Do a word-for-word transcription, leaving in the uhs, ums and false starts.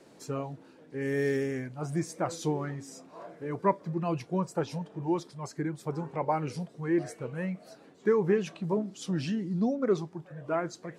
É, nas licitações, é, o próprio Tribunal de Contas está junto conosco, nós queremos fazer um trabalho junto com eles também. Então eu vejo que vão surgir inúmeras oportunidades para que